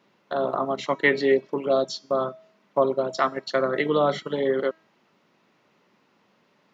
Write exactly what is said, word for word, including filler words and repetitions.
আমার শখের যে ফুল গাছ বা ফল গাছ, আমের চারা, এগুলো আসলে